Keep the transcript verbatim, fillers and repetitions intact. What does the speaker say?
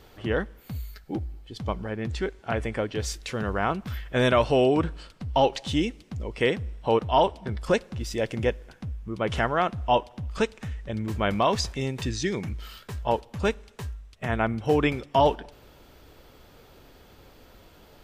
here. Ooh, just bump right into it. I think I'll just turn around and then I'll hold Alt key. Okay, hold Alt and click. You see I can get move my camera around. Alt click and move my mouse into zoom. Alt click and I'm holding Alt